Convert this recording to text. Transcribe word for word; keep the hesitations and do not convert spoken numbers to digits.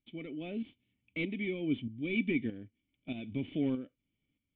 what it was. N W O was way bigger uh, before